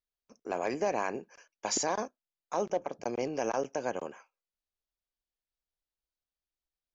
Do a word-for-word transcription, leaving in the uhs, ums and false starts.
La Vall d'Aran passà al departament de l'Alta Garona.